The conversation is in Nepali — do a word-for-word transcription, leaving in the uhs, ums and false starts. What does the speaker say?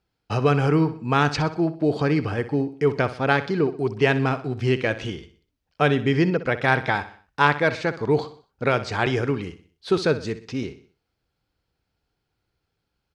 भवनहरू माछाको पोखरी भएको एउटा फराकिलो उद्यानमा उभिएका थिए अनि विभिन्न प्रकारका आकर्षक रुख र झाडीहरूले सुसज्जित थिए।